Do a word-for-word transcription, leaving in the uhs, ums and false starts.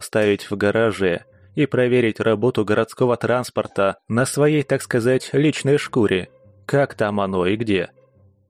ставить в гараже и проверить работу городского транспорта на своей, так сказать, личной шкуре. Как там оно и где?